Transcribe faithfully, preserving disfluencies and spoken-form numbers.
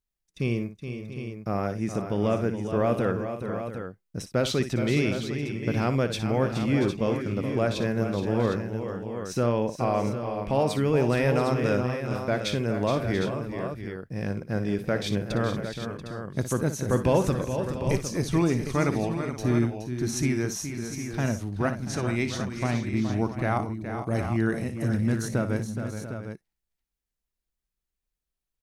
Uh, he's a beloved brother, especially to me, but how much more to you, both in the flesh and in the Lord. So um, Paul's really laying on the affection and love here, and, and the affectionate terms for, for both of us. It's, it's really incredible to to see this kind of reconciliation trying to be worked out right here in, in the midst of it.